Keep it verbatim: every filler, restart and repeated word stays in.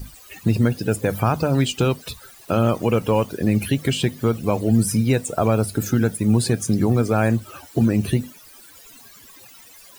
nicht möchte, dass der Vater irgendwie stirbt äh, oder dort in den Krieg geschickt wird, warum sie jetzt aber das Gefühl hat, sie muss jetzt ein Junge sein, um in den Krieg